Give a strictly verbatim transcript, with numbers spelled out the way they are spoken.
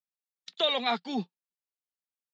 Tolong aku.